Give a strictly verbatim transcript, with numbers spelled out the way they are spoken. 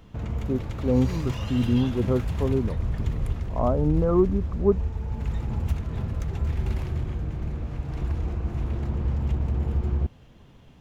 She explains proceeding with her soliloquy. I knowed it would.